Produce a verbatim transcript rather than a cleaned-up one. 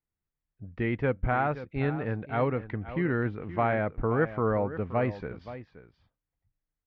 Data pass in and out of computers via peripheral devices.